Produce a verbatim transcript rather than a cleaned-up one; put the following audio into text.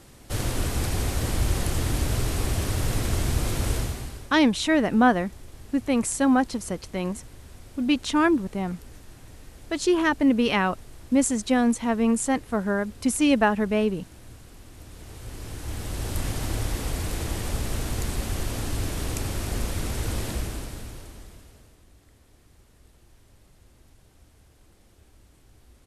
I am sure that Mother, who thinks so much of such things, would be charmed with him. But she happened to be out, Missus Jones having sent for her to see about her baby.